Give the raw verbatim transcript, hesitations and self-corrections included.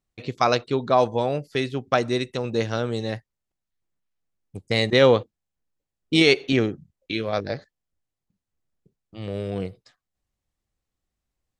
que fala que o Galvão fez o pai dele ter um derrame, né? Entendeu? E, e, o- e o Alex, muito.